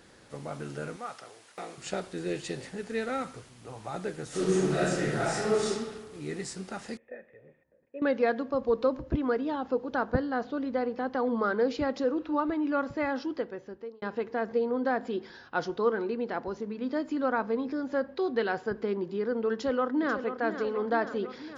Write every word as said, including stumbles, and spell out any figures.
Probabil dărâmată. La șaptezeci de centimetri era apă. Dovadă că fundațiile caselor, ele sunt afectate. Imediat după potop, primăria a făcut apel la solidaritatea umană și a cerut oamenilor să-i ajute pe sătenii afectați de inundații. Ajutor în limita posibilităților a venit însă tot de la săteni, din rândul celor neafectați de inundații.